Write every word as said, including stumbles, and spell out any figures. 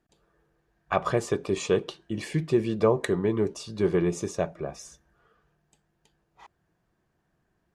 Après cet échec, il fut évident que Menotti devait laisser sa place.